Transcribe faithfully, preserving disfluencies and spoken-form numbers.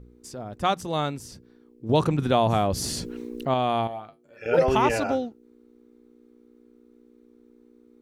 Uh, Todd Salons, welcome to the Dollhouse. Uh, possible. Yeah.